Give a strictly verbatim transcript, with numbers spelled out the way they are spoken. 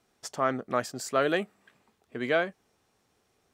This time nice and slowly. Here we go.